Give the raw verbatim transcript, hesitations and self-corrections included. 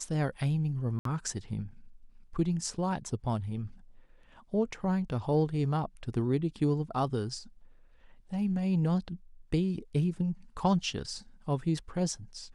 they are aiming remarks at him, putting slights upon him, or trying to hold him up to the ridicule of others, they may not be even conscious of his presence.